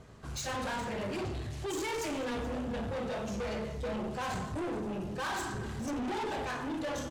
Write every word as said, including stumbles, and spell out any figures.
Estamos alternativos, os ensinados da ponta dos velhos, que é um caso puro, um caso de muita carne,